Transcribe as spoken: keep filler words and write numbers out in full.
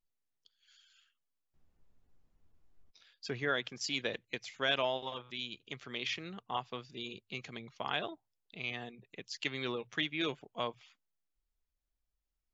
So here I can see that it's read all of the information off of the incoming file, and it's giving me a little preview of, of